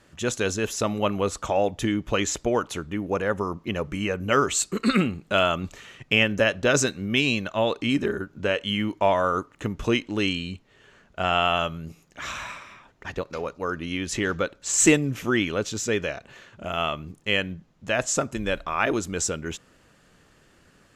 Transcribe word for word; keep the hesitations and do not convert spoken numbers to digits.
just as if someone was called to play sports or do whatever, you know, be a nurse. um, and that doesn't mean all either that you are completely, um, I don't know what word to use here, but sin-free. Let's just say that. Um, and that's something that I was misunderstood.